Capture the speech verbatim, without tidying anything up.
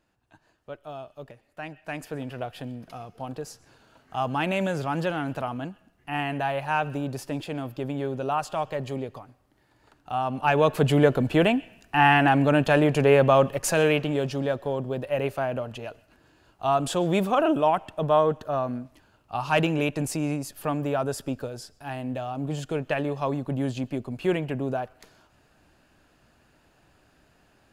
But uh, OK, Thank, thanks for the introduction, uh, Pontus. Uh, my name is Ranjan Anantharaman, and I have the distinction of giving you the last talk at JuliaCon. Um, I work for Julia Computing, and I'm going to tell you today about accelerating your Julia code with Arrayfire dot J L. Um, so we've heard a lot about um, uh, hiding latencies from the other speakers, and uh, I'm just going to tell you how you could use G P U computing to do that.